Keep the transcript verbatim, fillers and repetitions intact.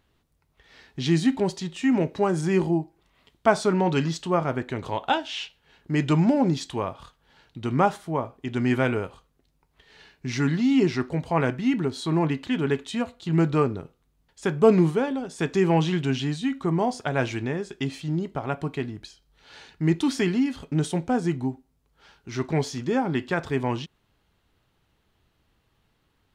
Jésus constitue mon point zéro, pas seulement de l'histoire avec un grand H, mais de mon histoire, de ma foi et de mes valeurs. Je lis et je comprends la Bible selon les clés de lecture qu'il me donne. Cette bonne nouvelle, cet évangile de Jésus commence à la Genèse et finit par l'Apocalypse. Mais tous ces livres ne sont pas égaux. Je considère les quatre évangiles